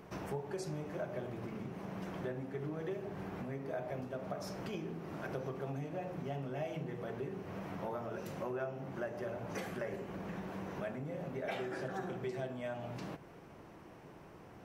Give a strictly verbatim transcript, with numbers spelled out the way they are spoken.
fokus mereka akan lebih tinggi. Dan yang kedua dia, mereka akan mendapat skill ataupun kemahiran yang lain daripada orang orang belajar lain. Maknanya dia ada satu kelebihan yang